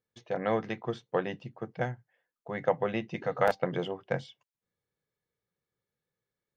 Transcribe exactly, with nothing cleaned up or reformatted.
ja nõudlikkust poliitikute kui ka poliitika kajastamise suhtes.